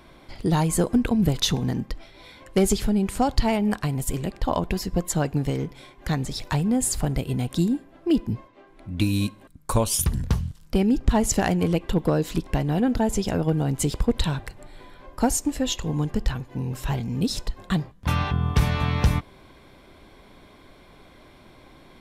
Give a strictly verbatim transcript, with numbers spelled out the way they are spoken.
Leise und umweltschonend. Wer sich von den Vorteilen eines Elektroautos überzeugen will, kann sich eines von der Energie mieten. Die Kosten. Der Mietpreis für einen Elektro-Golf liegt bei neununddreißig Euro neunzig pro Tag. Kosten für Strom und Betanken fallen nicht an.